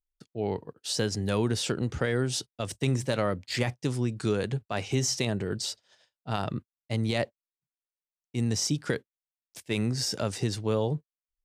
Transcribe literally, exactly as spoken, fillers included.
or says no to certain prayers of things that are objectively good by his standards, um, and yet in the secret things of his will,